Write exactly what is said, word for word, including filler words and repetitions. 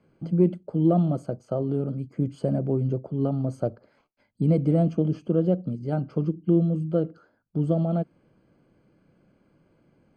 antibiyotik kullanmasak, sallıyorum iki üç sene boyunca kullanmasak yine direnç oluşturacak mıyız? Yani çocukluğumuzda bu zamana